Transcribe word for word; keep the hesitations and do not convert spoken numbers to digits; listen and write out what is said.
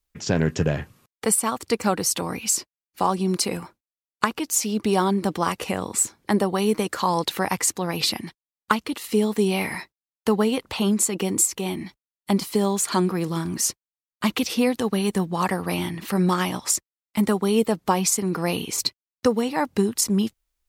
Center today. The South Dakota Stories, Volume two. I could see beyond the Black Hills and the way they called for exploration. I could feel the air, the way it paints against skin and fills hungry lungs. I could hear the way the water ran for miles and the way the bison grazed, the way our boots meet